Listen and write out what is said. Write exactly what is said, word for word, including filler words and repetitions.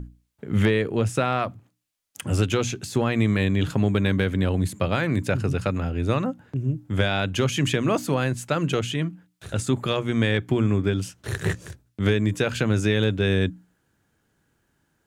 והוא עשה, אז הג'וש סוויינים נלחמו ביניהם באבן יער ומספריים, ניצח איזה אחד מהאריזונה, והג'ושים שהם לא סוויין, סתם ג'ושים, עשו קרב עם פול נודלס, וניצח שם איזה ילד